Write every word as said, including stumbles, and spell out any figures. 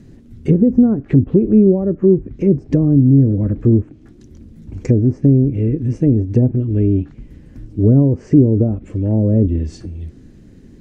If it's not completely waterproof, it's darn near waterproof, because this thing is, this thing is definitely well sealed up from all edges.